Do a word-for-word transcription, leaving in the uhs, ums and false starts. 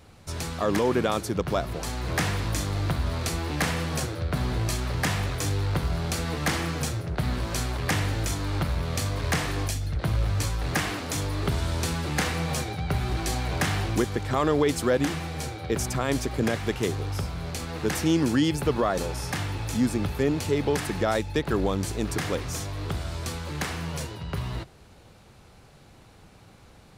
are loaded onto the platform. With the counterweights ready, it's time to connect the cables. The team reeves the bridles, using thin cables to guide thicker ones into place.